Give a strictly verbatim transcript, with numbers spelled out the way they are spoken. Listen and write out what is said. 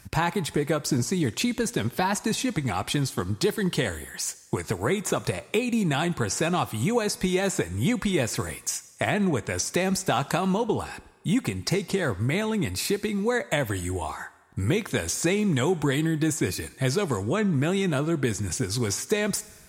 Package pickups and see your cheapest and fastest shipping options from different carriers. With rates up to eighty-nine percent off U S P S and U P S rates. And with the Stamps dot com mobile app, you can take care of mailing and shipping wherever you are. Make the same no-brainer decision as over one million other businesses with Stamps.